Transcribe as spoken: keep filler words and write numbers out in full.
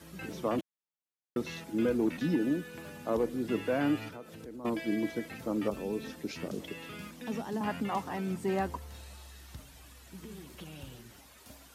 Es waren Melodien, aber diese Band hat immer die Musik dann daraus gestaltet. Also alle hatten auch einen sehr